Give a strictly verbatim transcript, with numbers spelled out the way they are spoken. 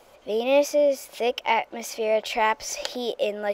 Venus's thick atmosphere traps heat in